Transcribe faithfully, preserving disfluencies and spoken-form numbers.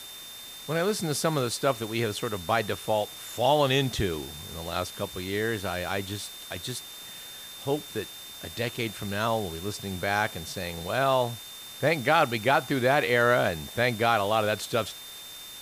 When I listen to some of the stuff that we have sort of by default fallen into in the last couple of years, I, I just I just hope that a decade from now we'll be listening back and saying, well, thank God we got through that era, and thank God a lot of that stuff's